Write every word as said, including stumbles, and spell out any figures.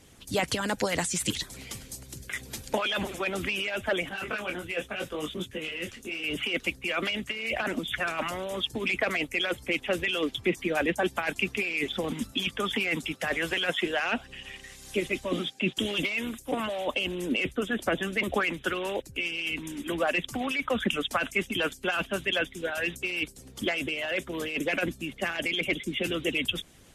y a qué van a poder asistir. Hola, muy buenos días, Alejandra, buenos días para todos ustedes. Eh, sí, efectivamente anunciamos públicamente las fechas de los festivales al parque, que son hitos identitarios de la ciudad, que se constituyen como en estos espacios de encuentro en lugares públicos, en los parques y las plazas de las ciudades, de la idea de poder garantizar el ejercicio de los derechos